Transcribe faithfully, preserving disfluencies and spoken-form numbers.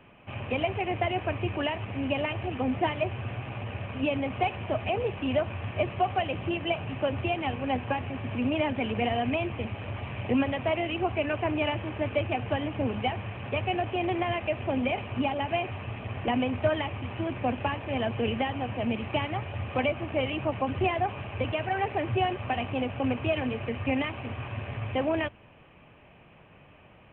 El exsecretario particular Miguel Ángel González, y en el texto emitido es poco legible y contiene algunas partes suprimidas deliberadamente. El mandatario dijo que no cambiará su estrategia actual de seguridad, ya que no tiene nada que esconder, y a la vez lamentó la actitud por parte de la autoridad norteamericana. Por eso se dijo confiado de que habrá una sanción para quienes cometieron este espionaje. Según